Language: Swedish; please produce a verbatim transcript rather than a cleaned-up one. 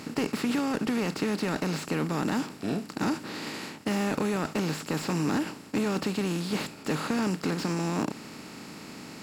Det, för jag, du vet ju att jag älskar att bada. Mm. Ja. Eh, och jag älskar sommar. Och jag tycker det är jätteskönt liksom, att